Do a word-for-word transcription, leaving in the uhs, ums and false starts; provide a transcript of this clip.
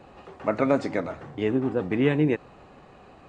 மட்டனா சிக்கனா? எது கொடுத்தா? பிரியாணி